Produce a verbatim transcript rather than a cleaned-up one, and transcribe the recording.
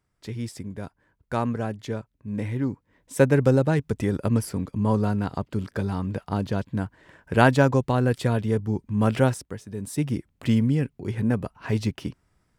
ꯆꯍꯤꯁꯤꯡꯗ ꯀꯥꯝꯔꯥꯖ ꯅꯦꯍꯔꯨ, ꯁꯔꯗꯥꯔ ꯚꯜꯂꯚꯚꯥꯏ ꯄꯇꯦꯜ ꯑꯃꯁꯨꯡ ꯃꯧꯂꯥꯅꯥ ꯑꯕꯨꯜ ꯀꯂꯥꯝ ꯑꯖꯥꯗꯅ ꯔꯥꯖꯥꯒꯣꯄꯥꯂꯥꯆꯥꯔꯤꯕꯨ ꯃꯗ꯭ꯔꯥꯁ ꯄ꯭ꯔꯁꯤꯗꯦꯟꯁꯤꯒꯤ ꯄ꯭ꯔꯤꯃꯤꯌꯔ ꯑꯣꯏꯍꯟꯅꯕ ꯍꯥꯏꯖꯈꯤ꯫